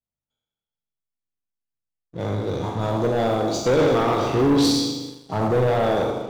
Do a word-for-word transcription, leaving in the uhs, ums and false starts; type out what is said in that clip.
يعني احنا عندنا الاستاد، معانا الفلوس، عندنا